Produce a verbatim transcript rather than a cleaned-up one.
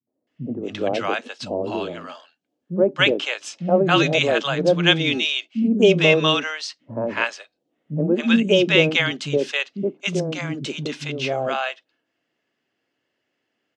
into a, into drive, a drive that's all, all your own. Brake, Brake kits, kits L E D headlights, whatever you need, eBay, eBay Motors has it. And with, and with eBay, eBay Guaranteed Fit, it's guaranteed to fit your ride.